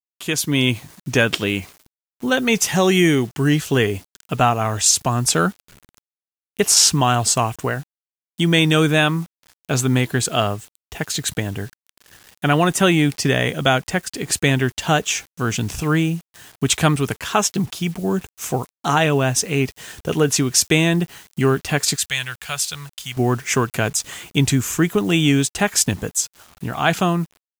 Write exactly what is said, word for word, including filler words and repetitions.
Kiss Me Deadly, let me tell you briefly about our sponsor. It's Smile Software. You may know them as the makers of TextExpander. And I want to tell you today about TextExpander Touch version three, which comes with a custom keyboard for i O S eight that lets you expand your TextExpander custom keyboard shortcuts into frequently used text snippets on your iPhone,